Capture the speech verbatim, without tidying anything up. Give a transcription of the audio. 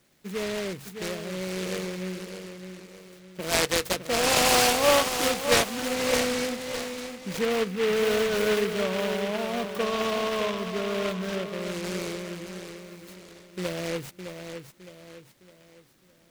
Près de ta porte fermée, je veux encore demeurer. Laisse, laisse, laisse, laisse.